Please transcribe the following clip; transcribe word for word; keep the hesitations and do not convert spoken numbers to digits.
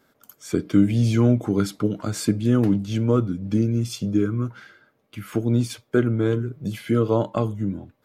Cette vision correspond assez bien aux dix modes d'Énésidème qui fournissent pêle-mêle différents arguments.